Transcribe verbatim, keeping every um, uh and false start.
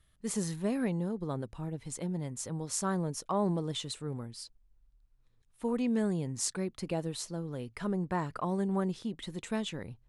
This is very noble on the part of His Eminence and will silence all malicious rumors. Forty millions scraped together slowly, coming back all in one heap to the treasury.